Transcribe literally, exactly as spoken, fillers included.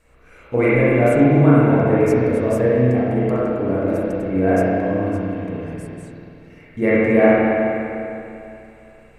Hoy en el caso humano se empezó a hacer hincapié particular en las festividades en torno al nacimiento de Jesús y a emplear